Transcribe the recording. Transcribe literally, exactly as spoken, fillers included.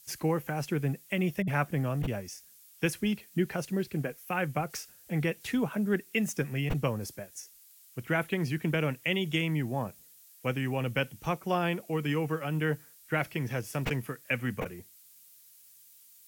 Score faster than anything happening on the ice. This week, new customers can bet five bucks and get two hundred instantly in bonus bets. With DraftKings, you can bet on any game you want. Whether you want to bet the puck line or the over-under, DraftKings has something for everybody.